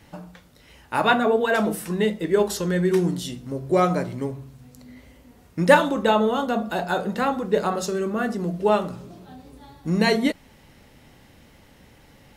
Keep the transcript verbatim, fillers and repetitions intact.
Abaana b'obuwala mufune ebyokusoma ebirungi mu ggwanga lino. Ntambudde amawanga ntambudde amasomero mangi mu ggwanga naye